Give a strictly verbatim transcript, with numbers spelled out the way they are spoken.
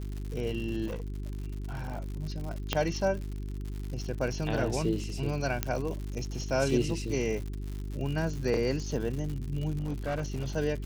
el... Ah, ¿cómo se llama? Charizard. Este parece un ah, dragón, sí, sí, sí. uno anaranjado. Este estaba sí, viendo sí, sí. que unas de él se venden muy muy caras y no sabía